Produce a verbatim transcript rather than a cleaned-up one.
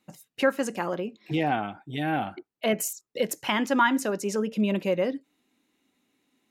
pure physicality. Yeah, yeah. It's it's pantomime, so it's easily communicated.